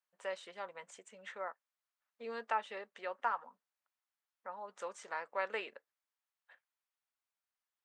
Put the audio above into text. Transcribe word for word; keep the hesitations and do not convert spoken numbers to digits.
在学校里面骑自行车，因为大学比较大嘛，然后走起来怪累的。